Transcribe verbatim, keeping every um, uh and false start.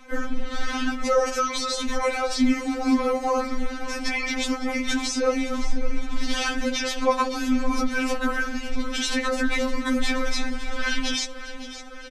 There are thousands spread out to you one by one. The dangers that wait to sell you. And just follow in with a bit of a just take off your guilt and go to it. Just